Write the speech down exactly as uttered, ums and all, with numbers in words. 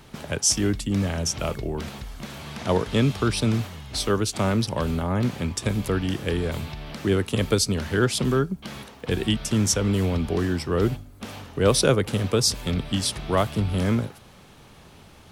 at cotnas dot org. Our in-person service times are nine and ten thirty a.m. We have a campus near Harrisonburg at eighteen seventy-one Boyers Road. We also have a campus in East Rockingham